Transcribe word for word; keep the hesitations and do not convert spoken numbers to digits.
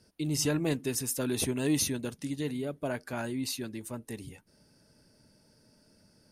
Inicialmente se estableció una división de artillería para cada división de infantería.